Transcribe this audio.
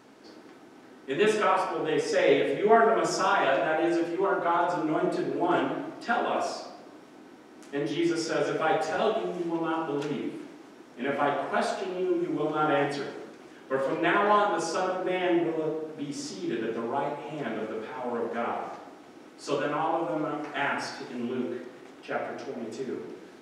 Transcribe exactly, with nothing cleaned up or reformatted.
In this gospel they say, if you are the Messiah, that is, if you are God's anointed one, tell us. And Jesus says, if I tell you, you will not believe. And if I question you, you will not answer. For from now on, the Son of Man will be seated at the right hand of the power of God. So then all of them are asked in Luke chapter twenty-two,